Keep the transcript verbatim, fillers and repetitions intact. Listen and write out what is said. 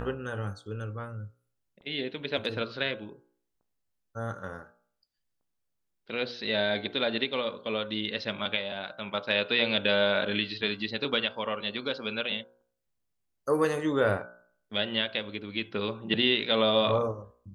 Bener Mas, bener banget. Iya, itu bisa sampai seratus ribu. Uh-uh. Terus ya gitulah. Jadi kalau kalau di S M A kayak tempat saya tuh yang ada religius-religiusnya tuh banyak horornya juga sebenarnya. Oh, banyak juga. Banyak kayak begitu-begitu. Jadi kalau oh.